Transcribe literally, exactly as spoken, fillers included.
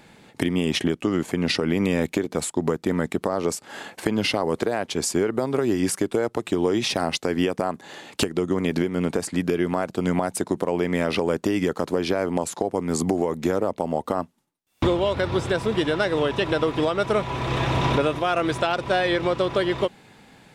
Pirmieji iš lietuvių finišo liniją kirtęs Skuba Team ekipažas finišavo trečias ir bendroje įskaitoje pakilo į šeštą vietą. Kiek daugiau nei dvi minutės lyderiui Martinui Macikui pralaimėję Žala teigia, kad važiavimas kopomis buvo gera pamoka. Galvojau, kad bus nesunkiai diena, galvoju, tiek nedaug kilometrų, bet atvarom į startą ir matau tokį kopą.